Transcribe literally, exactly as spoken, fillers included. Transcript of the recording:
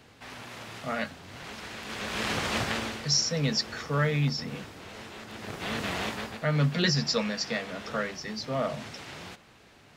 Alright. This thing is crazy. I remember blizzards on this game are crazy as well.